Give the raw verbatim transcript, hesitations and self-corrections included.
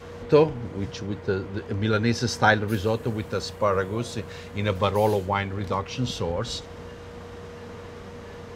which with the, the Milanese style risotto with asparagus in a Barolo wine reduction sauce.